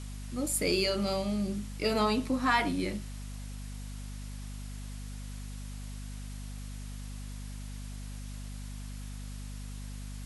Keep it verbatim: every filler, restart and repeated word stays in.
Não sei, eu não, eu não empurraria.